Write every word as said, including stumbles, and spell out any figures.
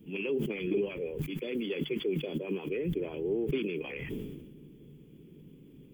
မလုံနိုင်လို့ကတော့ဒီတိုင်းပြည်ချွတ်ချုံချသွားမှာပဲဆိုတာကိုသိနေပါတယ်